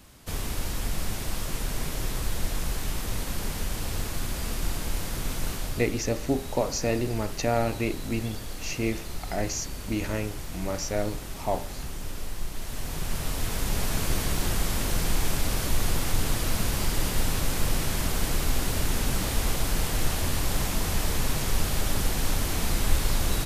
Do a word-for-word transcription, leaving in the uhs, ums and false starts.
There is a food court selling Matcha Red Bean Shaved Ice behind Marcel's house.